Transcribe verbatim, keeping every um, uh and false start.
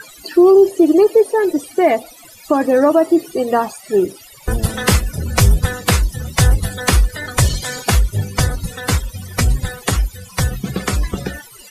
truly significant step for the robotics industry.